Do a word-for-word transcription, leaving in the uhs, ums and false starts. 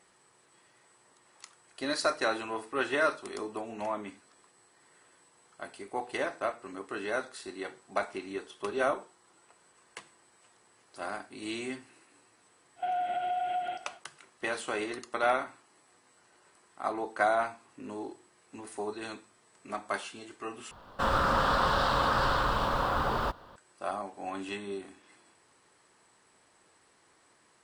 Aqui nessa tela de um novo projeto, eu dou um nome aqui qualquer, tá? Para o meu projeto, que seria bateria tutorial. Tá? E peço a ele para alocar no, no folder, na pastinha de produção, tá? Onde